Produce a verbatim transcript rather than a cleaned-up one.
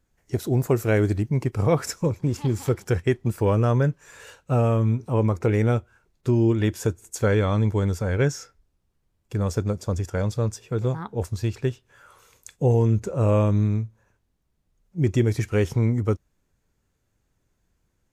Ich habe es unfallfrei über die Lippen gebracht und nicht mit verdrehten Vornamen. Ähm, aber Magdalena, du lebst seit zwei Jahren in Buenos Aires. Genau, seit zwanzig dreiundzwanzig also, ja. Offensichtlich. Und ähm, mit dir möchte ich sprechen über